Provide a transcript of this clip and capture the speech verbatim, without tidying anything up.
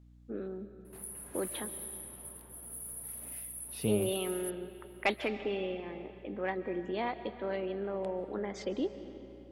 Mm, pucha. Sí. Eh, cacha que durante el día estuve viendo una serie